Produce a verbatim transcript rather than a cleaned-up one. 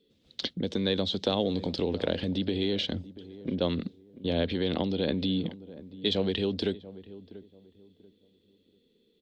met de Nederlandse taal onder controle krijgen en die beheersen. Dan ja, heb je weer een andere en die is alweer heel druk.